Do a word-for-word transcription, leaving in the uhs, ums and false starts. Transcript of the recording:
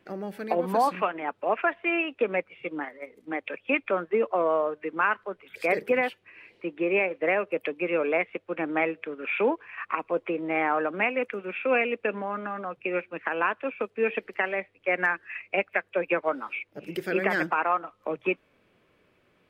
Ομόφωνη απόφαση. Ομόφωνη απόφαση και με τη συμμετοχή των δύο δημάρχων της Κέρκυρας, την κυρία Ιδρέου και τον κύριο Λέση που είναι μέλη του Δουσού. Από την Ολομέλεια του Δουσού έλειπε μόνο ο κύριος Μιχαλάτος, ο οποίος επικαλέστηκε ένα έκτακτο γεγονός. Από την Κεφαλονιά. Ήταν παρόν ο κύριος.